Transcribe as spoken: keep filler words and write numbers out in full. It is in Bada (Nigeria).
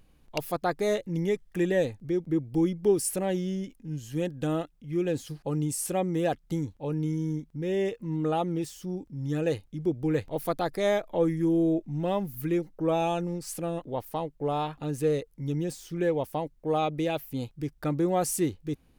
Ofatakɛ niye klelɛ be boyibo sran yi nzuen dan yolɛnsu ɔni sran me atin ɔni me mla mesu nialɛ ibobolɛ. Ofatakɛ ɔyo ma vle klua nu sran wafan klua anzɛ nyɛmiɛ sulɛ wafan klua be afiɛn be kan be wase be